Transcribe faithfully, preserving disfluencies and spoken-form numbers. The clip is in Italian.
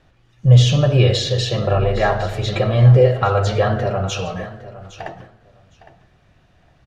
Nessuna di esse sembra legata fisicamente alla Gigante Arancione.